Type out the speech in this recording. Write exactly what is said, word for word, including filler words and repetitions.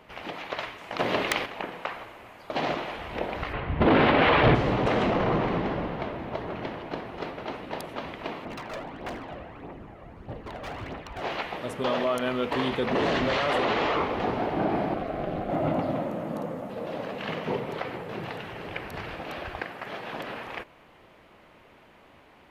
حسبنا الله ونعم الوكيل تدبير المنازل.